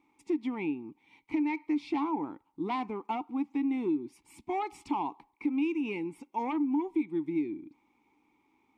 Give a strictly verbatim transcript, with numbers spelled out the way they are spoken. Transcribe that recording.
to dream. Connect the shower, lather up with the news, sports talk, comedians, or movie reviews.